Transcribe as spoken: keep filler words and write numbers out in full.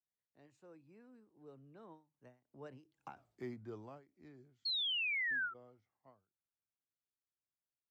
And so you will know that what he... A delight is to God's heart.